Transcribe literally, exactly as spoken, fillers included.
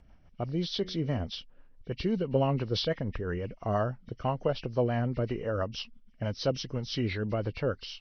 Of these six events, the two that belong to the second period are the conquest of the land by the Arabs and its subsequent seizure by the Turks.